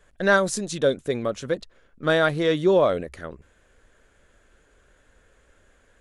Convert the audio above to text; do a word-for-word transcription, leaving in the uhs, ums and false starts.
And now, since you don't think much of it, may I hear your own account?